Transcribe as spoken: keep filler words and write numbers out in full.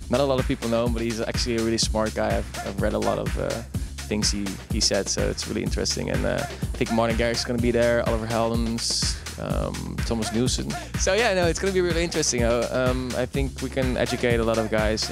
Not a lot of people know him, but he's actually a really smart guy. I've, I've read a lot of uh, things he, he said, so it's really interesting. And uh, I think Martin Garrix is going to be there, Oliver Heldens, um, Thomas Nielsen. So yeah, no, it's going to be really interesting. Uh, um, I think we can educate a lot of guys.